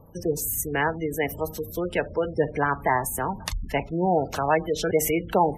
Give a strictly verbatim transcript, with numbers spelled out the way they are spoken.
de ciment, des infrastructures, qu'il n'y a pas de plantation. Fait que nous, on travaille déjà d'essayer de comprendre